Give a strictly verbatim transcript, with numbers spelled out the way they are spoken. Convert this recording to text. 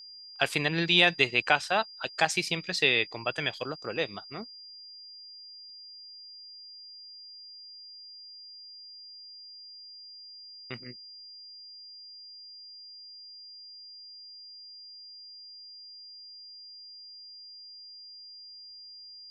al final del día, desde casa, a- casi siempre se combate mejor los problemas, ¿no? Ujú.